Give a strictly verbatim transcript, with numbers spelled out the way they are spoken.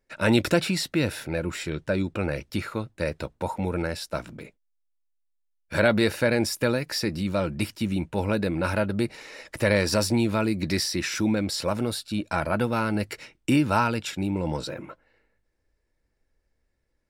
Ani ptačí zpěv nerušil tajuplné ticho této pochmurné stavby. Hrabě Ferenc Telek se díval dychtivým pohledem na hradby, které zaznívaly kdysi šumem slavností a radovánek i válečným lomozem.